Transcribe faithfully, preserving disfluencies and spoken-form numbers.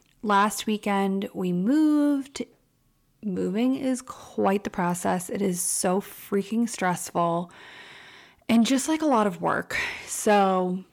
Last weekend we moved. Moving is quite the process. It is so freaking stressful and just like a lot of work. So